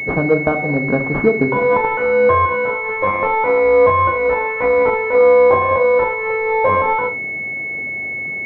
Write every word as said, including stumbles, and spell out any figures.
dejando el tap en el traste siete.